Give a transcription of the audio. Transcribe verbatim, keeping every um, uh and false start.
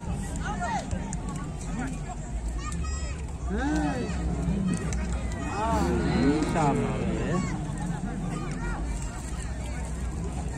Hey. Ah,